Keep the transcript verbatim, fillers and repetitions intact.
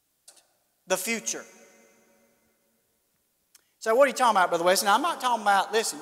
the future. So what are you talking about, Brother Wesley? Now, I'm not talking about, listen,